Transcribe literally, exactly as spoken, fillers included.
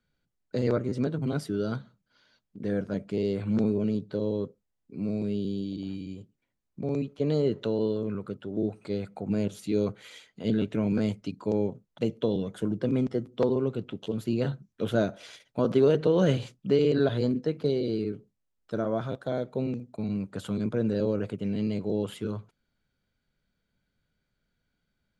Eh, Barquisimeto es una ciudad, de verdad que es muy bonito, muy, muy, tiene de todo lo que tú busques, comercio, electrodoméstico, de todo, absolutamente todo lo que tú consigas. O sea, cuando te digo de todo es de la gente que trabaja acá con, con que son emprendedores, que tienen negocios.